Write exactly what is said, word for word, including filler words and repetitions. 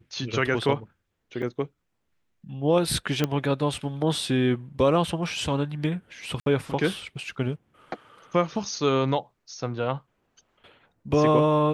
Tu, Il tu a trop regardes quoi? sombre. Tu regardes quoi? Moi, ce que j'aime regarder en ce moment, c'est. Bah là, en ce moment, je suis sur un animé. Je suis sur Fire Ok. Force. Je sais pas si tu connais. Fire Force, euh, non, ça me dit rien. C'est quoi? Bah.